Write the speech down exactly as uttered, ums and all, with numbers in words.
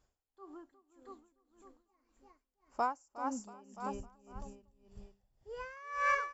фастум гель